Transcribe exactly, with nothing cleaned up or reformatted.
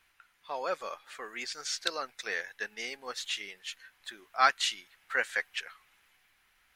However, for reasons still unclear, the name was changed to Aichi Prefecture.